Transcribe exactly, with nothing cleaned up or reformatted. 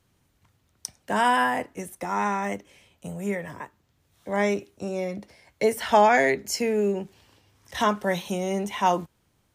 God is God and we are not, right? And it's hard to comprehend how